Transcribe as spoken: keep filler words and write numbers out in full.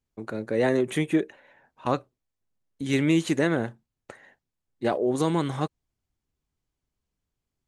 kanka. Yani çünkü hak yirmi iki değil mi? Ya o zaman hak